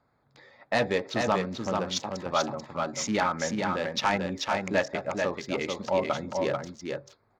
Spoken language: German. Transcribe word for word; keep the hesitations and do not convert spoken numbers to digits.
Er wird zusammen von der Stadtverwaltung Xiamen und der Chinese Athletic Association organisiert.